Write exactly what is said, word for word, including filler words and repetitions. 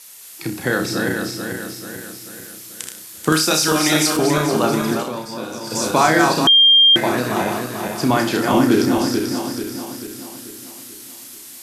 Comparison. First Thessalonians four, eleven through twelve says, aspire to quiet life, to mind your own business.